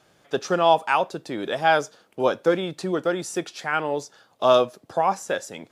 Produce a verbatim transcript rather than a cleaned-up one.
The Trinnov Altitude, it has, what, thirty-two or thirty-six channels of processing.